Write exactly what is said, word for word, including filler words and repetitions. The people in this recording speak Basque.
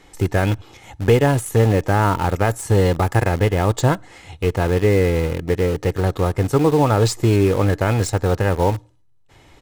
Zitan, bera zen eta ardatz bakarra bere ahotsa eta bere, bere teklatuak. Entzongo dugun abesti honetan, esate baterako,